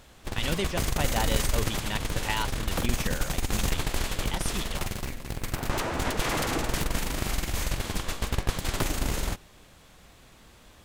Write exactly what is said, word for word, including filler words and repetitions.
I know they've justified that as, oh, he connects the past and the future. I mean, I guess he does.